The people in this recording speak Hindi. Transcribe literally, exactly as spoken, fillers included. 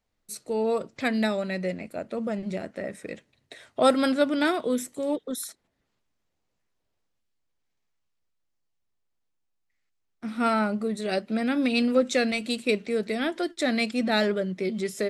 उसको ठंडा होने देने का, तो बन जाता है फिर। और मतलब ना उसको उस हाँ, गुजरात में ना मेन वो चने की खेती होती है ना, तो चने की दाल बनती है जिससे